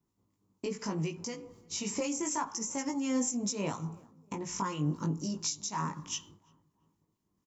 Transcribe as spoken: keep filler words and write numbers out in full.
If convicted, she faces up to seven years in jail and a fine on each charge.